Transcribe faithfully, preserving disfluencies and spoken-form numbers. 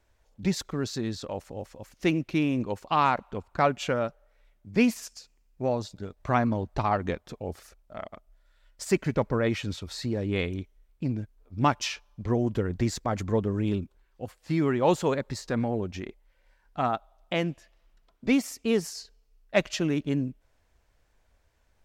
discourses, of, of, of thinking, of art, of culture. This was the primal target of uh, secret operations of C I A in much broader, this much broader realm of theory, also epistemology. Uh, and this is actually in